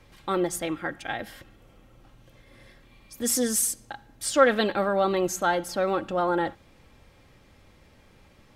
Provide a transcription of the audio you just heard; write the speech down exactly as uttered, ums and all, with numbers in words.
on the same hard drive. So this is sort of an overwhelming slide, so I won't dwell on it.